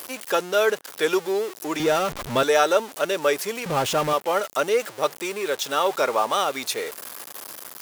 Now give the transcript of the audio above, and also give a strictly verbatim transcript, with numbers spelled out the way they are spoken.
કન્નડ, તેલુગુ, ઉડિયા, મલયાલમ અને મૈથિલી ભાષામાં પણ અનેક ભક્તિની રચનાઓ કરવામાં આવી છે.